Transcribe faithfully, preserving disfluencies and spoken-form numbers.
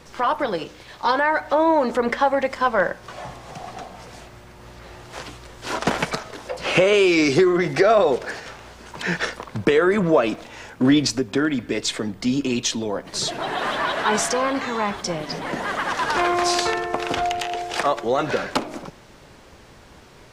properly on our own from cover to cover. Hey, here we go. Barry White reads the dirty bits from D H Lawrence. I stand corrected. Oh, well, I'm done.